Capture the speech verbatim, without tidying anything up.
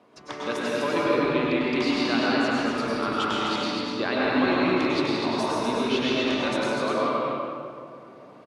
Das Erfolg in den digitaler Situation anspricht, die eine neue Möglichkeit aus der Bibel schenkt, das zu sorgen.